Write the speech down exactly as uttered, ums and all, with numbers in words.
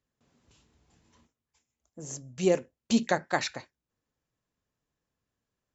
сбер пи какашка